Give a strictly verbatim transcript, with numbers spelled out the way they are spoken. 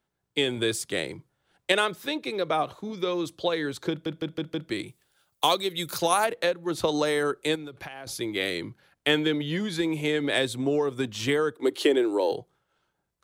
in this game. And I'm thinking about who those players could be. I'll give you Clyde Edwards-Helaire in the passing game and them using him as more of the Jerick McKinnon role.